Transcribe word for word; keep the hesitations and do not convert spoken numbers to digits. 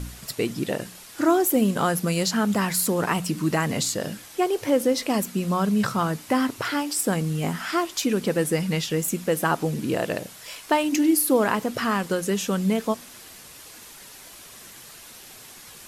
بگیره. راز این آزمایش هم در سرعتی بودنشه. یعنی پزشک از بیمار میخواد در پنج ثانیه هر چی رو که به ذهنش رسید به زبون بیاره و اینجوری سرعت پردازش و نقا